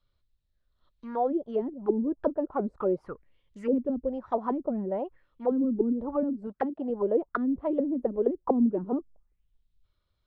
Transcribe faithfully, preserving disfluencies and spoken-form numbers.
মই ইয়াত বহুত টকা খৰচ কৰিছোঁ। যিহেতু আপুনি সহায় কৰা নাই, মই মোৰ বন্ধুবোৰক জোতা কিনিবলৈ আন ঠাইলৈহে যাবলৈ কম গ্ৰাহক।